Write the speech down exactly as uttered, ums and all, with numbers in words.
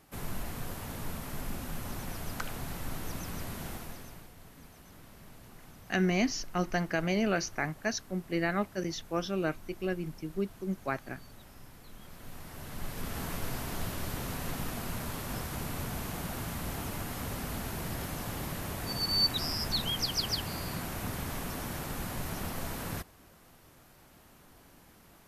A més, el tancament i les tanques compliran el que disposa l'article vint-i-vuit punt quatre.